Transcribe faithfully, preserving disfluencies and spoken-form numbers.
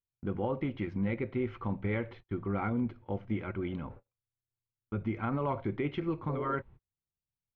The voltage is negative compared to ground of the Arduino. But the analog to digital converter